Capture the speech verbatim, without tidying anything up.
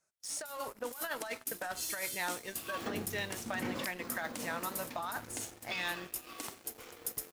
So the one I like the best right now is that LinkedIn is finally trying to crack down on the bots, and